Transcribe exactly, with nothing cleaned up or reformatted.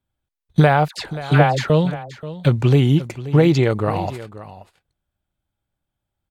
left lateral oblique radiograph.